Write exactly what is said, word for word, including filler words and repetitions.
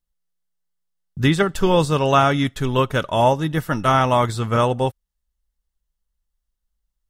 These are tools that allow you to look at all the different dialogues available.